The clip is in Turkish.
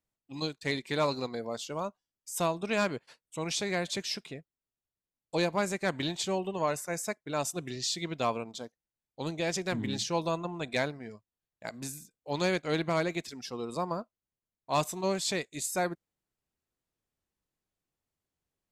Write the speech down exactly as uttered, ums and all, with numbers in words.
Bunu tehlikeli algılamaya başlıyor falan. Saldırıyor abi. Sonuçta gerçek şu ki o yapay zeka bilinçli olduğunu varsaysak bile aslında bilinçli gibi davranacak. Onun gerçekten Hmm. bilinçli olduğu anlamına gelmiyor. Yani biz onu evet öyle bir hale getirmiş oluyoruz ama aslında o şey ister bir